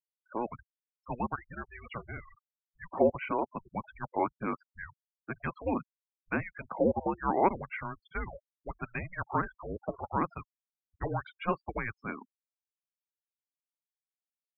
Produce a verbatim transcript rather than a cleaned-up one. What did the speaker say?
Cody, celebrity interviews are new. You call the shop with what's in your podcast queue, and guess what? Now you can call them on your auto insurance too, with the Name Your Price tool from Progressive. It works just the way it sounds.